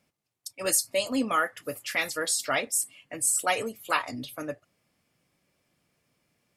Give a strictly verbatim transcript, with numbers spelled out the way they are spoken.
It was faintly marked with transverse stripes and slightly flattened from the